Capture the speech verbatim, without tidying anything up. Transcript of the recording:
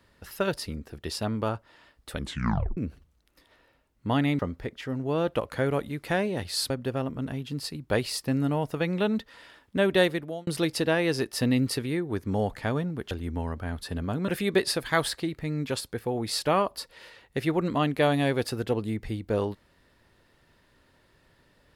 the thirteenth of December, twenty twenty. My name from picture and word dot co dot U K, a web development agency based in the north of England. No David Walmsley today, as it's an interview with Moore Cohen, which I'll tell you more about in a moment. A few bits of housekeeping just before we start. If you wouldn't mind going over to the W P Build